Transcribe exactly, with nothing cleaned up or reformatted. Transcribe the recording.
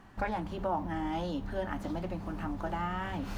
ก็อย่างที่บอกไงเพื่อนอาจจะไม่ได้เป็นคนทำก็ได้